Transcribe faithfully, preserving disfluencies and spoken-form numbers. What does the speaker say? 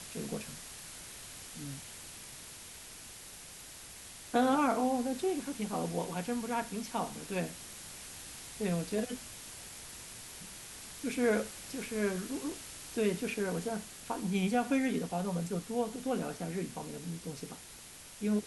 这个过程。嗯。N 二哦，那这个还挺好的，我我还真不知道，还挺巧的。对，对，我觉得就是就是如如对，就是我现在发你一旦会日语的话，那我们就多多多聊一下日语方面的东西吧。因为